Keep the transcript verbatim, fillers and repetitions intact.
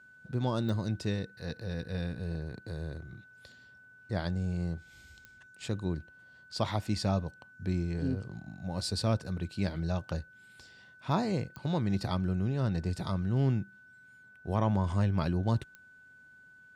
بما أنه أنت آآ آآ آآ يعني شو أقول صحفي سابق بمؤسسات أمريكية عملاقة، هاي هم من يتعاملون ويانا دي يتعاملون ورا ما هاي المعلومات